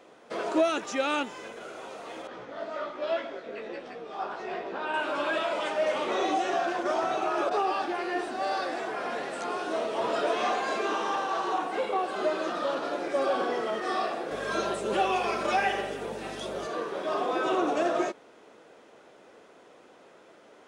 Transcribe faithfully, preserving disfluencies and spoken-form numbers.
Go on, John.